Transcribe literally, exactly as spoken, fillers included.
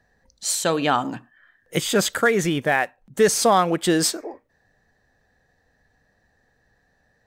so young. It's just crazy that this song, which is